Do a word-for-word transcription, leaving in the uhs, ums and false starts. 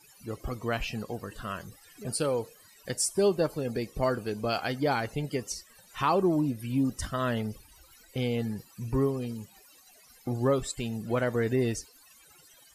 your progression over time. Yeah. And so it's still definitely a big part of it. But I, yeah, I think it's how do we view time in brewing, roasting, whatever it is,